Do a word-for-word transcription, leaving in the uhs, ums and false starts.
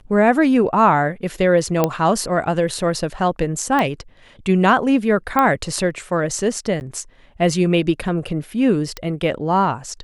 Wherever you are, if there is no house or other source of help in sight, do not leave your car to search for assistance, as you may become confused and get lost.